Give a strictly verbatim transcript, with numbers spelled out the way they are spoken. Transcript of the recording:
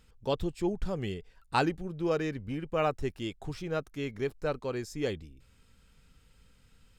গত চৌঠা মে আলিপুরদুয়ারের বীরপাড়া থেকে খুশিনাথকে গ্রেফতার করে সিআইডি